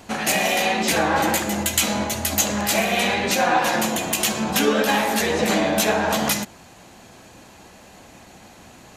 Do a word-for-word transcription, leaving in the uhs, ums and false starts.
Hand job, hand job, do it like crazy hand job.